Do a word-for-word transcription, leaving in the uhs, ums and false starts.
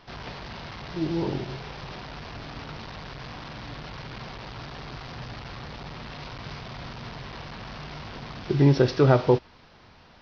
Whoa. It means I still have hope.